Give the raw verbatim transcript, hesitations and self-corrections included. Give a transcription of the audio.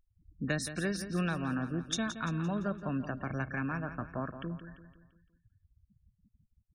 Després d'una bona dutxa, amb molt de compte per la cremada que porto,